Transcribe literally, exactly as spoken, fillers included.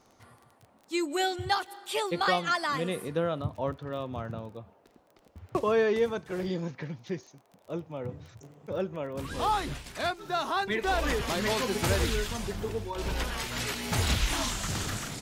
You will not kill my allies. मैंने इधर आना और थोड़ा मारना होगा। ओए ये मत करो ये मत करो प्लीज। अल्ट मारो अल्ट मारो अल्ट मारो। I am the hunter. My ult is ready। Bittu को बॉल बना।